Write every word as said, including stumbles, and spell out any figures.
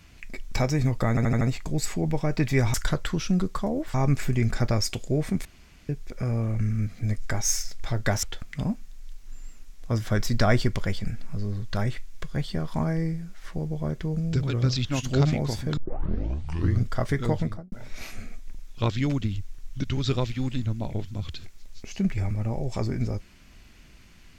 tatsächlich noch gar nicht, gar nicht groß vorbereitet. Wir haben Kartuschen gekauft, haben für den Katastrophen ähm, eine Gas, paar Gast, ne? Also falls die Deiche brechen, also so Deichbrecherei, Vorbereitung, damit oder man sich noch einen Kaffee kochen kann. Einen Kaffee kochen kann. Ravioli, eine Dose Ravioli nochmal aufmacht. Stimmt, die haben wir da auch, also in